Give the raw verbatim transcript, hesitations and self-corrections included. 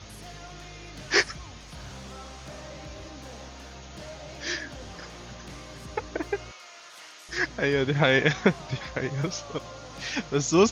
ايوه دي حقيقة دي حقيقة. بس بص